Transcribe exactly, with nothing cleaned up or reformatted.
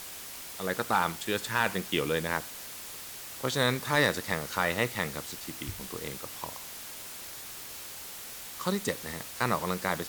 อะไรก็ตามเชื้อชาติยังเกี่ยวเลยนะครับเพราะฉะนั้นถ้าอยากจะแข่งกับใครให้แข่งกับสถิติของตัวเองก็พอข้อที่เจ็ดนะฮะการออกกำลังกายเป็น